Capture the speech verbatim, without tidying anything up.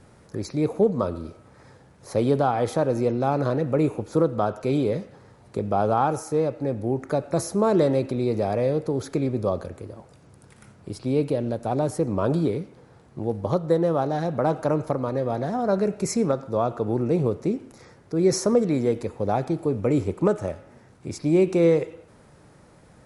तो इसलिए खूब मांगिए। सैयदा आयशा रज़ी अल्लाह अन्हा ने बड़ी खूबसूरत बात कही है कि बाज़ार से अपने बूट का तस्मा लेने के लिए जा रहे हो तो उसके लिए भी दुआ करके जाओ, इसलिए कि अल्लाह ताला से मांगिए, वो बहुत देने वाला है, बड़ा करम फरमाने वाला है। और अगर किसी वक्त दुआ कबूल नहीं होती तो ये समझ लीजिए कि खुदा की कोई बड़ी हिकमत है, इसलिए कि